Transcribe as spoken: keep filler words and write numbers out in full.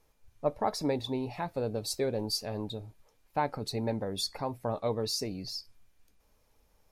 Approximately half of the students and faculty members come from overseas.